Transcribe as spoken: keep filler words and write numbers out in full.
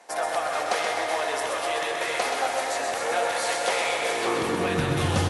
Stop on the way everyone is looking at me. Now there's a game when I'm